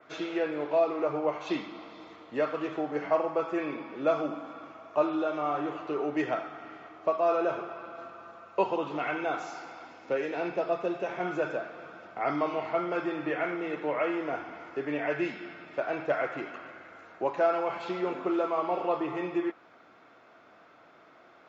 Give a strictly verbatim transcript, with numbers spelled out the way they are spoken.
وحشيا يقال له وحشي يقذف بحربة له قلما يخطئ بها، فقال له: اخرج مع الناس، فإن أنت قتلت حمزة عم محمد بعم طعيمة ابن عدي فأنت عتيق. وكان وحشي كلما مر بهند